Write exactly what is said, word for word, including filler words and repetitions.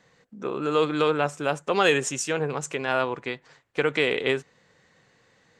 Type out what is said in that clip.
lo- lo- lo- las, las tomas de decisiones más que nada, porque creo que es